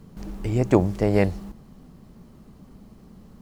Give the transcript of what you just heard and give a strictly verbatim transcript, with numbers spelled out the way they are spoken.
ไอ้เหี้ยจุ๋มใจเย็น